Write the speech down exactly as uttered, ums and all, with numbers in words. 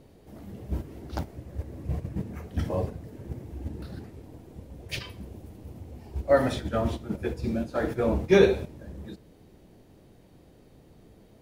Father. All right, Mister Jones, it's been fifteen minutes. How are you feeling? Good.